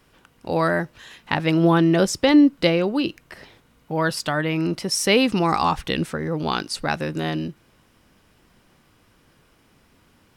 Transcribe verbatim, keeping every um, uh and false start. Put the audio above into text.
or having one no-spend day a week, or starting to save more often for your wants rather than